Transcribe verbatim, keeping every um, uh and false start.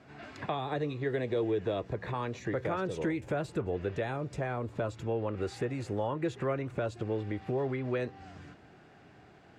Uh, I think you're going to go with uh, Pecan Street Pecan Festival. Pecan Street Festival, the downtown festival, one of the city's longest running festivals before we went